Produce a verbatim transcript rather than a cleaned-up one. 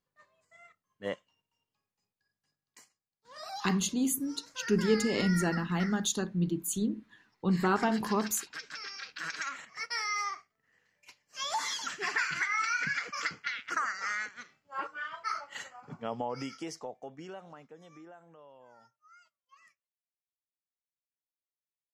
Nee. Anschließend studierte er in seiner Heimatstadt Medizin und war beim Korps Nggak mau dikis, Koko bilang, Michaelnya bilang dong.